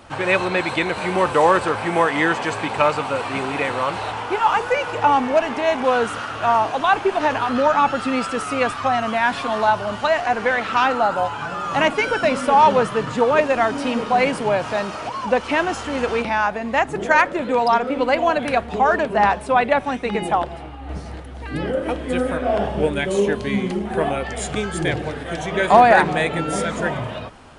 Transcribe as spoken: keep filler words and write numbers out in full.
You've been able to maybe get in a few more doors or a few more ears just because of the, the Elite Eight run? You know, I think um, what it did was uh, a lot of people had more opportunities to see us play on a national level and play at a very high level. And I think what they saw was the joy that our team plays with and the chemistry that we have, and that's attractive to a lot of people. They want to be a part of that, so I definitely think it's helped. How different will next year be from a scheme standpoint? Because you guys are oh, very yeah. Megan-centric.